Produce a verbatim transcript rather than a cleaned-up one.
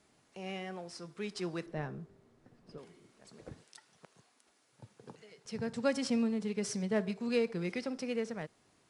and also bridge with them. So that's my question. 제가 두 가지 질문을 드리겠습니다. 미국의 그 외교 정책에 대해서 말.